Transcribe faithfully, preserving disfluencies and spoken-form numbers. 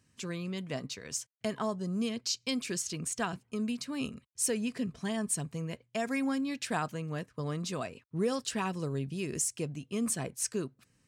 dream adventures, and all the niche, interesting stuff in between. So you can plan something that everyone you're traveling with will enjoy. Real traveler reviews give the inside scoop